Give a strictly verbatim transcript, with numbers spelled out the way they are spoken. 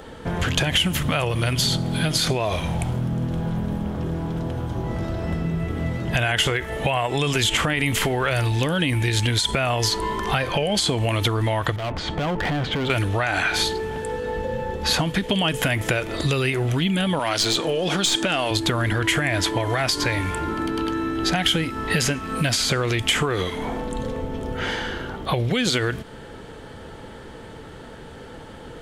protection from elements, and slow. And actually, while Lily's training for and learning these new spells, I also wanted to remark about spellcasters and rest. Some people might think that Lily rememorizes all her spells during her trance while resting. This actually isn't necessarily true. A wizard